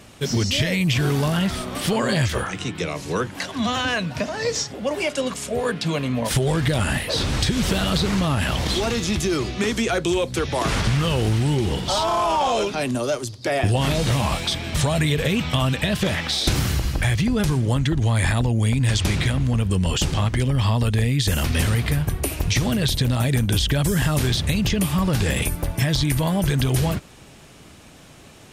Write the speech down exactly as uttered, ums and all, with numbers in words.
It would change your life forever. I can't get off work. Come on, guys. What do we have to look forward to anymore? Four guys, two thousand miles. What did you do? Maybe I blew up their bar. No rules. Oh, I know. That was bad. Wild Hogs, Friday at eight on F X. Have you ever wondered why Halloween has become one of the most popular holidays in America? Join us tonight and discover how this ancient holiday has evolved into what